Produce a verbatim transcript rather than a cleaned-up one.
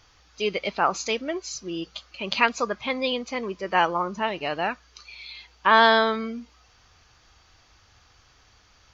do the if-else statements. We can cancel the pending intent. We did that a long time ago, though. Um,